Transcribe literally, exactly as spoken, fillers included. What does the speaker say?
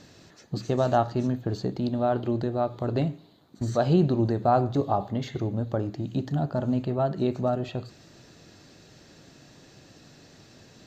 उसके बाद आखिर में फिर से तीन बार दुरूद पाक पढ़ दें, वही दुरूद पाक जो आपने शुरू में पढ़ी थी। इतना करने के बाद एक बार शख्स